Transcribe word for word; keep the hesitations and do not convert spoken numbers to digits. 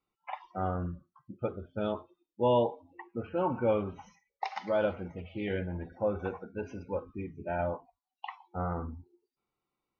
Um, you put the film. Well, the film goes right up into here, and then we close it. But this is what feeds it out. Um,